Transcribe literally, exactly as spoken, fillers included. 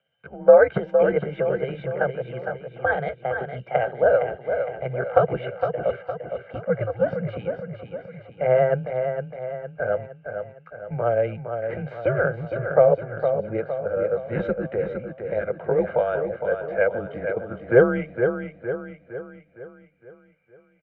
largest data visualization companies on the planet at the Tableau, and you're publishing stuff, people are going to listen to you. And, and, and um, um, my, my concerns and problems with uh, visibility and a profile that Tableau did of the very, very, very, very, very, very